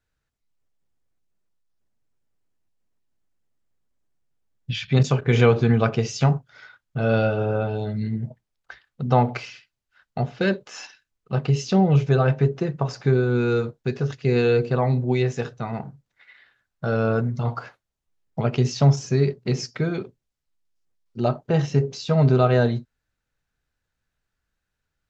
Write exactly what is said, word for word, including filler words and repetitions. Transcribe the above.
Je suis bien sûr que j'ai retenu la question. Euh, donc, en fait, la question, je vais la répéter parce que peut-être qu'elle qu'elle a embrouillé certains. Euh, donc, la question, c'est est-ce que la perception de la réalité,